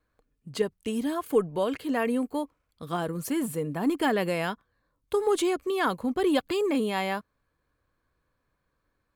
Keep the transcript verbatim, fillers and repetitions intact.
جب تیرہ فٹ بال کھلاڑیوں کو غاروں سے زندہ نکالا گیا تو مجھے اپنی آنکھوں پر یقین نہیں آیا۔